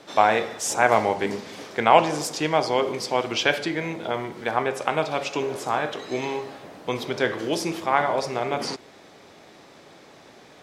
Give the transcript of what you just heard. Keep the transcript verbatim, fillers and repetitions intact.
bei Cybermobbing. Genau dieses Thema soll uns heute beschäftigen. Wir haben jetzt anderthalb Stunden Zeit, um uns mit der großen Frage auseinanderzusetzen.